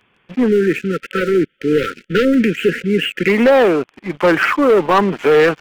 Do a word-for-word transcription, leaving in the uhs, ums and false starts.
Кинулись на второй план. На улицах не стреляют, и большое вам за это